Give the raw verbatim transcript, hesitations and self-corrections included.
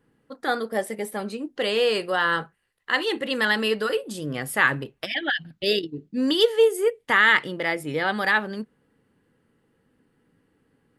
lutando com essa questão de emprego. A, a minha prima, ela é meio doidinha, sabe? Ela veio me visitar em Brasília. Ela morava no